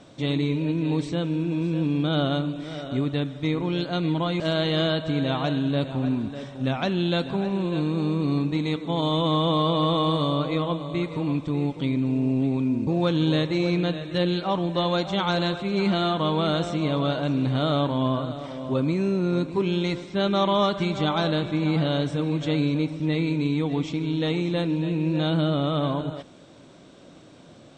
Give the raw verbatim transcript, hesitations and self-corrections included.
أجل مسمى يدبر الأمر آيات لعلكم لعلكم بلقاء ربكم توقنون هو الذي مد الأرض وجعل فيها رواسي وأنهارا ومن كل الثمرات جعل فيها زوجين اثنين يغشي الليل النهار